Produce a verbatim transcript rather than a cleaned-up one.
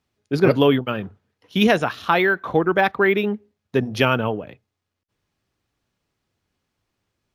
This is going to blow your mind. He has a higher quarterback rating than John Elway.